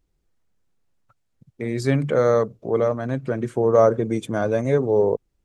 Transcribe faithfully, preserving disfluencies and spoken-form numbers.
Agent बोला मैंने twenty four hour के बीच में आ जाएंगे वो।